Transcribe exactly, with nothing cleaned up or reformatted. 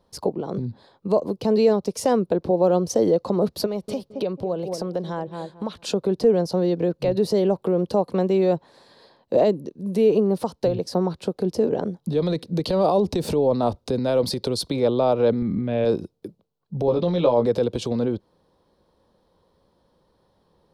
skolan. Mm. Vad, kan du ge något exempel på vad de säger komma upp som är ett tecken på liksom den här machokulturen som vi brukar, du säger locker room talk, men det är ju det innefattar ju liksom machokulturen. Ja, men det, det kan vara allt ifrån att när de sitter och spelar med både de i laget eller personer ut